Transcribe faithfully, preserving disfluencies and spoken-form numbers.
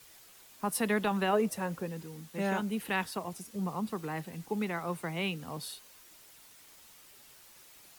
Had zij er dan wel iets aan kunnen doen? Weet ja. je? En die vraag zal altijd onbeantwoord blijven. En kom je daar overheen als